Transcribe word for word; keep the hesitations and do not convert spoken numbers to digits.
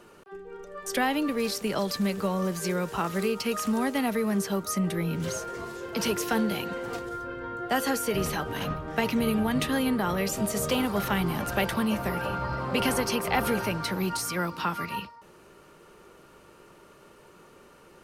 Striving to reach the ultimate goal of zero poverty takes more than everyone's hopes and dreams. It takes funding. That's how Citi's helping, by committing one trillion dollars in sustainable finance by twenty thirty. Because it takes everything to reach zero poverty.